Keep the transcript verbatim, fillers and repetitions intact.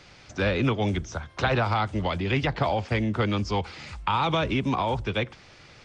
Erinnerung gibt es da Kleiderhaken, wo alle ihre Jacke aufhängen können und so. Aber eben auch direkt